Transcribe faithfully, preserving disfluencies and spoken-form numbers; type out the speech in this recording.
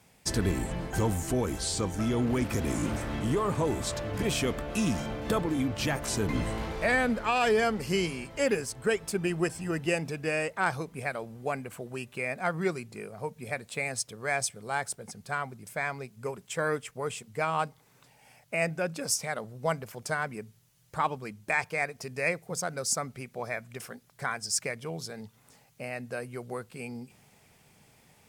Destiny, the voice of the awakening. Your host, Bishop E W Jackson. And I am he. It is great to be with you again today. I hope you had a wonderful weekend. I really do. I hope you had a chance to rest, relax, spend some time with your family, go to church, worship God, and uh, just had a wonderful time. You're probably back at it today. Of course, I know some people have different kinds of schedules, and, and uh, you're working